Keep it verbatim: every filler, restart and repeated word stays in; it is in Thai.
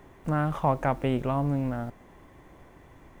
นะขอกลับไปอีกรอบนึงนะ